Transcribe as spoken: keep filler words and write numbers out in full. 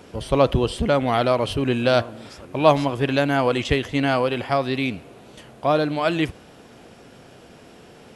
والصلاة والسلام على رسول الله. اللهم اغفر لنا ولشيخنا وللحاضرين. قال المؤلف